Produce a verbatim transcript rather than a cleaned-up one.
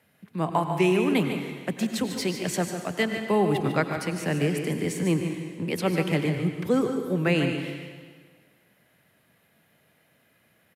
og vævning, og de to ting, altså, og den bog, hvis man godt kunne tænke sig at læse den, det er sådan en, jeg tror, den bliver kaldt en hybridroman,